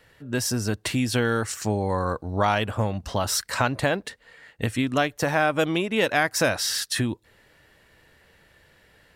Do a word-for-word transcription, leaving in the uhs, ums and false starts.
This is a teaser for Ride Home Plus content. If you'd like to have immediate access to